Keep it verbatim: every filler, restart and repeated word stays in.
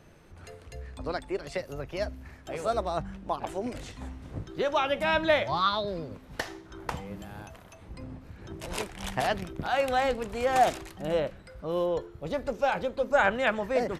طلع كتير اشياء ذكيات بس أيوة. انا ما بعرفهمش. جيب واحده كامله. واو هنا هادي. ايوه هيك بدي اياك. ايه وجبت تفاح، جبت تفاح منيح مفيد.